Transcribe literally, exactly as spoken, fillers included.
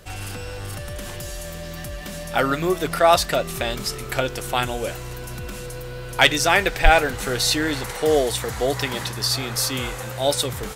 I removed the crosscut fence and cut it to final width. I designed a pattern for a series of holes for bolting into the C N C and also for